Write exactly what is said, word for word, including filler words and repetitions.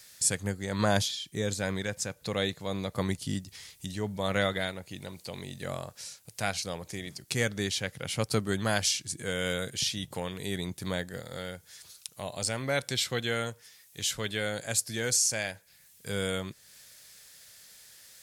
szeknek ilyen más érzelmi receptoraik vannak, amik így, így jobban reagálnak, így nem tudom, így a, a társadalmat érintő kérdésekre, stb., hogy más ö, síkon érinti meg ö, a, az embert, és hogy, ö, és hogy ö, ezt ugye össze ö,